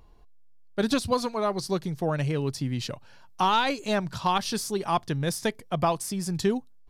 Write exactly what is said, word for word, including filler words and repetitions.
But it just wasn't what I was looking for in a Halo T V show. I am cautiously optimistic about season two.